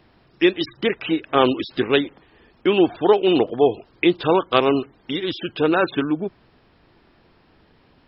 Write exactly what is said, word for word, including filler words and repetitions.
in istirkii aanu istiray inuu furo u noqdo in tala qaran iyo isu tanaasul lagu